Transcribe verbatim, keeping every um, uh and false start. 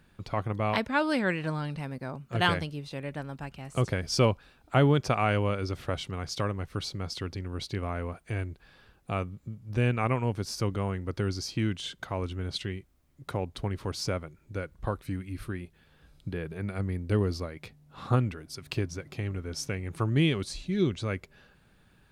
I'm talking about? I probably heard it a long time ago, but okay. I don't think you've shared it on the podcast. Okay. So I went to Iowa as a freshman. I started my first semester at the University of Iowa. And uh, then I don't know if it's still going, but there was this huge college ministry called twenty-four seven that Parkview E-Free did. And I mean, there was like hundreds of kids that came to this thing. And for me, it was huge. Like,